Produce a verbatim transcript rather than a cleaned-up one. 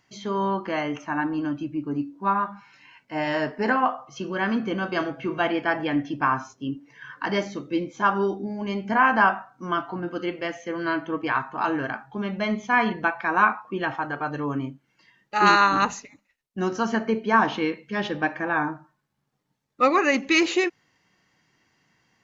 che è il salamino tipico di qua, eh, però sicuramente noi abbiamo più varietà di antipasti. Adesso pensavo un'entrata, ma come potrebbe essere un altro piatto? Allora, come ben sai, il baccalà qui la fa da padrone. Ah, Quindi, sì. non so se a te piace, piace il baccalà? Ma guarda, il pesce